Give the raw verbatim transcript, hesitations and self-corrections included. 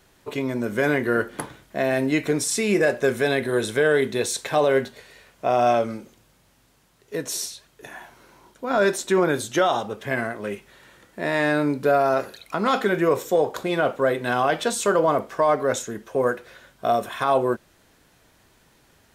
Looking in the vinegar, and you can see that the vinegar is very discolored. Um, it's well, it's doing its job apparently, and uh, I'm not going to do a full cleanup right now. I just sort of want a progress report of how we're